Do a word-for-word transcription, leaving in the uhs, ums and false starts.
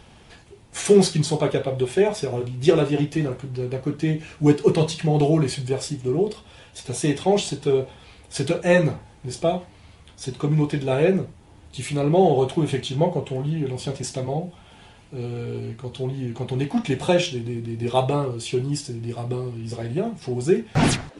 font ce qu'ils ne sont pas capables de faire, c'est-à-dire dire la vérité d'un côté ou être authentiquement drôle et subversif de l'autre. C'est assez étrange, cette, cette haine, n'est-ce pas? Cette communauté de la haine, qui finalement on retrouve effectivement quand on lit l'Ancien Testament, euh, quand, on lit, quand on écoute les prêches des, des, des rabbins sionistes et des rabbins israéliens, il faut oser.